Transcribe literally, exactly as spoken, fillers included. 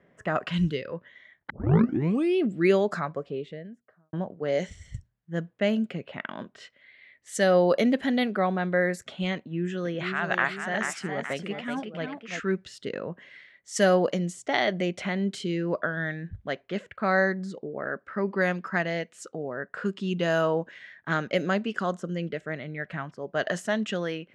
Scout can do. Only real complications come with the bank account. So independent girl members can't usually have usually access, have access to a bank to account, bank like account like troops do. So instead, they tend to earn like gift cards or program credits or cookie dough. Um, it might be called something different in your council, but essentially